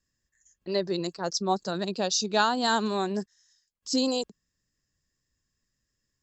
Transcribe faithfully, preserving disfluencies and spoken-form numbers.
nebija nekāds moto, vienkārši gājām un cīnīt